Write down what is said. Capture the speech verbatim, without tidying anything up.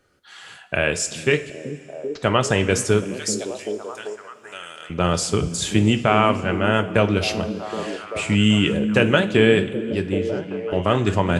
Euh, ce qui fait que tu commences à investir presque trop de temps dans ça, tu finis par vraiment perdre le chemin. Puis, euh, tellement qu'il y a des gens qui vont vendre des formations